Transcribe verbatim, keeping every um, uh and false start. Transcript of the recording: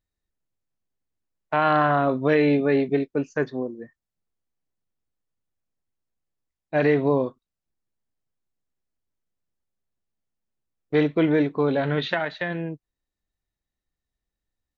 हाँ वही वही बिल्कुल सच बोल रहे हैं। अरे वो बिल्कुल बिल्कुल अनुशासन।